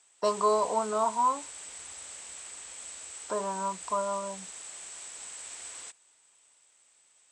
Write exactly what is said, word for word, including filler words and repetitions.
Tengo un ojo, pero no puedo ver.